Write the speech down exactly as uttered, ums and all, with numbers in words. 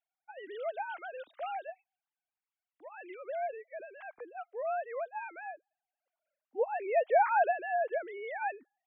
ويبارك لنا في الأقوال والأعمال، وأن يجعلنا جميعا